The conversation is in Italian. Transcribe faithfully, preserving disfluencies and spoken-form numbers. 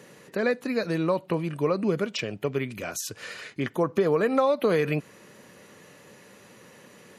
elettrica dell'otto virgola due per cento per il gas. Il colpevole è noto e